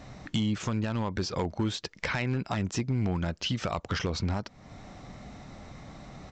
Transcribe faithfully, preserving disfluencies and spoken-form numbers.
I von Januar bis August keinen einzigen Monat tiefer abgeschlossen hat?